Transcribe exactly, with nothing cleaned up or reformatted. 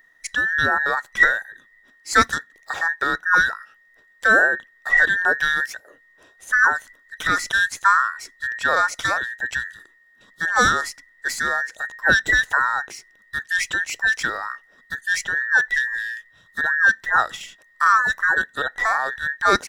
Okay. Second, a Hamburg Villa. Third, a Hetty Medusa. Fourth, the Cascades Falls in Giles County, Virginia. And last, the sounds of Crazy Fox in Eastern Screecher and Eastern Red T V and Red House. I regret it that a pound in Doug's